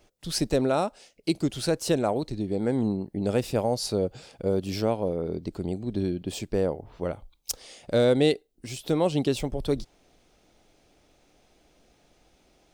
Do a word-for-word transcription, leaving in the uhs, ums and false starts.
tous ces thèmes-là et que tout ça tienne la route et devienne même une, une référence euh, du genre euh, des comic books de, de super-héros. Voilà. Euh, mais justement, j'ai une question pour toi, Guy.